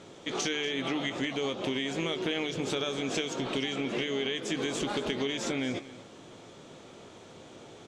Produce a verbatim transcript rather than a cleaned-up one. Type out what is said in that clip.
Tiče i drugih vidova turizma, krenuli smo sa razvojem seoskog turizma u Krivoj Reci, gde su kategorisane